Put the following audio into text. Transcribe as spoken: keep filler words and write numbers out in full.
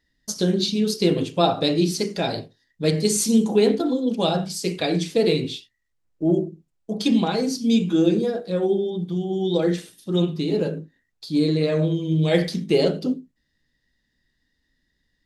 bastante os temas. Tipo, ah, pega Isekai. Vai ter cinquenta manhwa de Isekai diferente. O, o que mais me ganha é o do Lorde Fronteira, que ele é um arquiteto.